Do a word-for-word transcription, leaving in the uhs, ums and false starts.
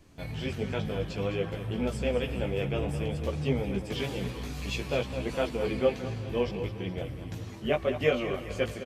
В жизни каждого человека. Именно своим родителям я обязан своими спортивными достижениями и считаю, что для каждого ребенка должен быть пример. Я поддерживаю сердце